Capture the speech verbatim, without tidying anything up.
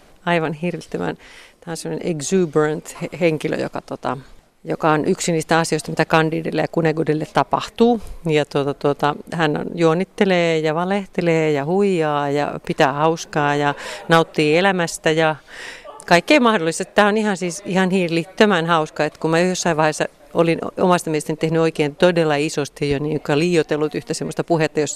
Aivan hirvittävän. Tämä on sellainen exuberant henkilö, joka, tota, joka on yksi niistä asioista, mitä Candidelle ja Cunegudille tapahtuu. Ja tuota, tuota, hän juonittelee ja valehtelee ja huijaa ja pitää hauskaa ja nauttii elämästä ja kaikkea mahdollista. Tämä on ihan, siis, ihan hiilittömän hauska, että kun mä jossain vaiheessa olin omasta mielestäni tehnyt oikein todella isosti jo niin liioitellut yhtä semmoista puhetta,